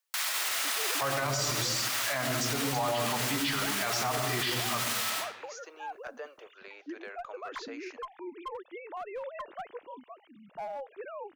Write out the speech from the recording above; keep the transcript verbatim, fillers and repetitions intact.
Parnassus and its technological feature as habitation of listening attentively to their conversation.